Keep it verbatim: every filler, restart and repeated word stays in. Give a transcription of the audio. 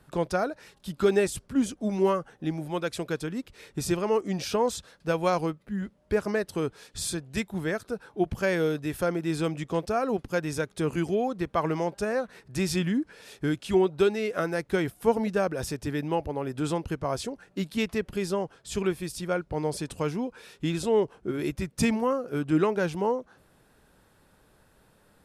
Cantal, qui connaissent plus ou moins les mouvements d'Action catholique. Et c'est vraiment une chance d'avoir pu permettre cette découverte auprès des femmes et des hommes du Cantal, auprès des acteurs ruraux, des parlementaires, des élus, euh, qui ont donné un accueil formidable à cet événement pendant les deux ans de préparation et qui étaient présents sur le festival pendant ces trois jours. Et ils ont euh, été témoins euh, de l'engagement